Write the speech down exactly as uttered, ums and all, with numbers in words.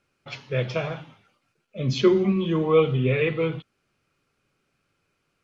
better, and soon you will be able